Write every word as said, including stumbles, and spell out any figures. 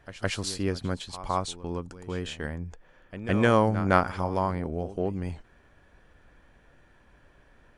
I shall see as much as possible of the glacier, and I know not how long it will hold me.